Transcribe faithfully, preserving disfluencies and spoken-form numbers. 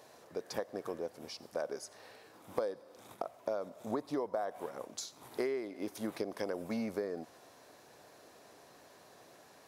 the technical definition of that is. But uh, um, with your background, A, if you can kind of weave in